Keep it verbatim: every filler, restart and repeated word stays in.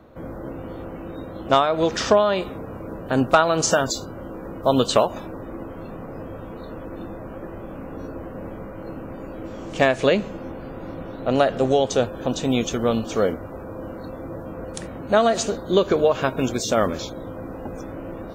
Now I will try and balance that on the top carefully and let the water continue to run through. Now let's look at what happens with Ceramis.